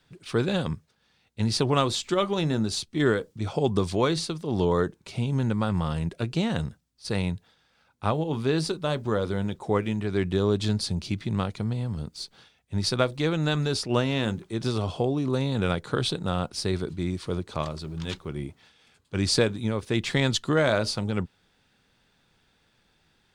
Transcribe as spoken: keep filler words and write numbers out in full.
for them. And he said, when I was struggling in the Spirit, behold, the voice of the Lord came into my mind again, saying, I will visit thy brethren according to their diligence in keeping my commandments. And he said, I've given them this land. It is a holy land, and I curse it not, save it be for the cause of iniquity. But he said, you know, if they transgress, I'm going to